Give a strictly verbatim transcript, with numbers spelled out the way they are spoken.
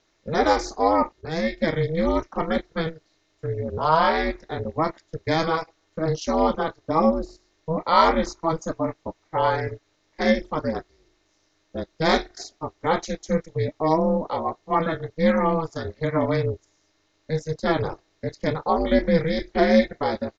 Let us all make a renewed commitment to unite and work together to ensure that those who are responsible for crime pay for their deeds. The debt of gratitude we owe our fallen heroes and heroines is eternal. It can only be repaid by the